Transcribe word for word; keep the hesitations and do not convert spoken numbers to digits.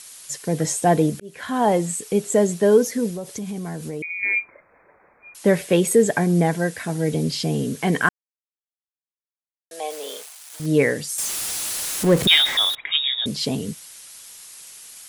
for the study because it says those who look to him are radiant. Their faces are never covered in shame. And I many years with shame.